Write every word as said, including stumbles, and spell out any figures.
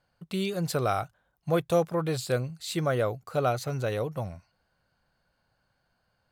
अमरावती ओनसोला मध्य प्रदेशजों सिमायाव खोला-सानजायाव दं।